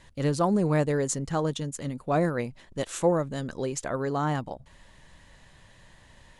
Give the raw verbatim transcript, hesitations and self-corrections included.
It is only where there is intelligence and inquiry that four of them at least are reliable.